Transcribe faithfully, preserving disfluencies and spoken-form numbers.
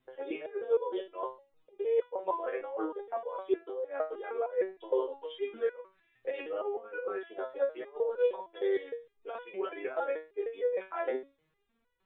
el día de hoy, ¿no? Eh, Juan Moreno, lo que estamos haciendo es apoyarla en todo lo posible, ¿no? El nuevo modelo de financiación, vemos que las singularidades que tiene Jaén